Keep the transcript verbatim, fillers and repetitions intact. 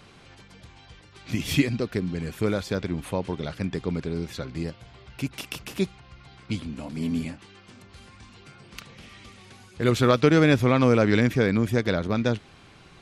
diciendo que en Venezuela se ha triunfado porque la gente come tres veces al día. ¿Qué, qué, qué, qué ignominia? El Observatorio Venezolano de la Violencia denuncia que las bandas